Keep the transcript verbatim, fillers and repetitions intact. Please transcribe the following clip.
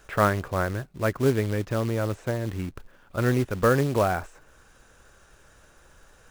Try and climb it. Like living, they tell me, on a sand heap, underneath a burning glass.